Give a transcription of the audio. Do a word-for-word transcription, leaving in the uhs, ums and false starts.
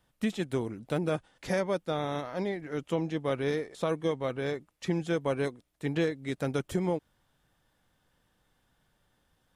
digital tanda kebata ani chomji bare sargo bare timje bare tinde gi tanda tumo